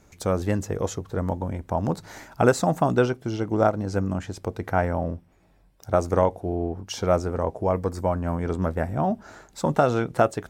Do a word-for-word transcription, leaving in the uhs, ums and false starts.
coraz więcej osób, które mogą jej pomóc, ale są founderzy, którzy regularnie ze mną się spotykają raz w roku, trzy razy w roku, albo dzwonią i rozmawiają. Są tacy, tacy